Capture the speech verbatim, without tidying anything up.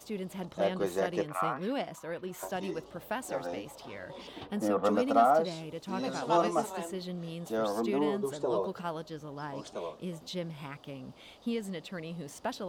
Students had planned to study in Saint Louis, or at least study with professors based here. And so joining us today to talk about what this decision means for students and local colleges alike is Jim Hacking. He is an attorney who specializes